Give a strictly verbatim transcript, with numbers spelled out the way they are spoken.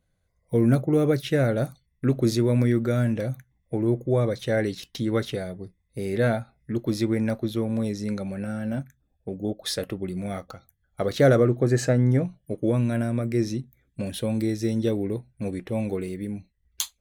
Olunaku lw'abakyala lukuzibwa mu Uganda olw'okuwa abakyala ekitiibwa kyabwe era lukuzibwa ennaku z'omwezi nga munaana ogwokusatu buli mwaka. Abakyala balukozesa nnyo okuwaŋŋana amagezi mu nsonga ez'enjawulo mu bitongole ebimu.